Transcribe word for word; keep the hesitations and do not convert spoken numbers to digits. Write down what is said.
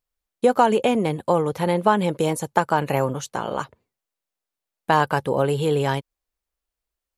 joka oli ennen ollut hänen vanhempiensa takan reunustalla. Pääkatu oli hiljainen.